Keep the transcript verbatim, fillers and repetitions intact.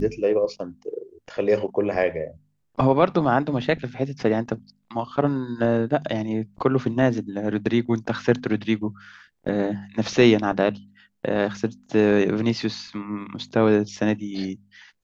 زيت اللعيبه اصلا ت- تخليه ياخد كل حاجه يعني. هو برضو ما عنده مشاكل في حتة يعني انت مؤخرا، آه، لا يعني كله في النازل. رودريجو انت خسرت رودريجو آه، نفسيا على الأقل. آه، خسرت آه، فينيسيوس. م- مستوى السنة دي